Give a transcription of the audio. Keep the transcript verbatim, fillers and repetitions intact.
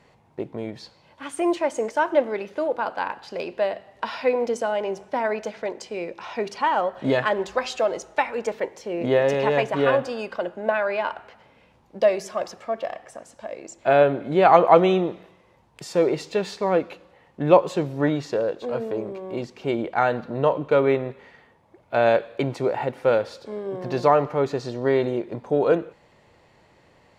big moves. That's interesting, because I've never really thought about that actually, but a home design is very different to a hotel, yeah. and restaurant is very different to, yeah, to yeah, cafes. Yeah, so yeah. how do you kind of marry up those types of projects, I suppose? Um, yeah, I, I mean, so it's just like lots of research, mm. I think, is key, and not going uh, into it head first. Mm. The design process is really important.